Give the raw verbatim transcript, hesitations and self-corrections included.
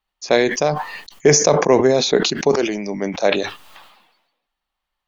Saeta, esta provee a su equipo de la indumentaria.